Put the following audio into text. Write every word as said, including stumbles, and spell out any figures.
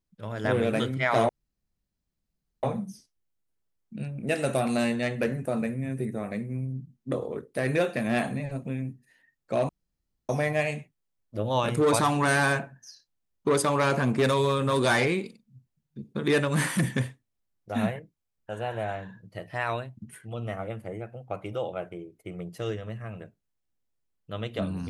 Đúng rồi, làm rồi là lĩnh vực đánh theo đúng cáo. Ừ, nhất là toàn là nhà anh đánh toàn đánh thỉnh thoảng đánh đổ chai nước chẳng hạn ấy, hoặc là có có me ngay. đúng rồi, thua có. xong ra thua xong ra thằng kia nó nó gáy, nó điên không. Đấy, thật ra là thể thao ấy, môn nào em thấy là cũng có tí độ và thì thì mình chơi nó mới hăng được, nó mới kiểu Ừ.